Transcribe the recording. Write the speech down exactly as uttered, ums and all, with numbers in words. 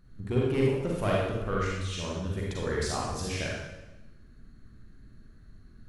Good gave up the fight. The Persians joined the victorious opposition.